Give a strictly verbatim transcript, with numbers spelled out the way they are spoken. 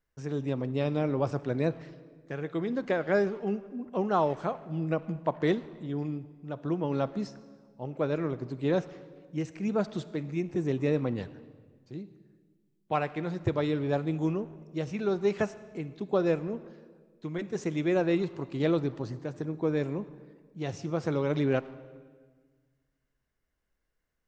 hacer el día de mañana, lo vas a planear, te recomiendo que agarres un, una hoja, una, un papel y un, una pluma, un lápiz o un cuaderno, lo que tú quieras, y escribas tus pendientes del día de mañana, ¿sí? Para que no se te vaya a olvidar ninguno, y así los dejas en tu cuaderno, tu mente se libera de ellos porque ya los depositaste en un cuaderno, y así vas a lograr liberar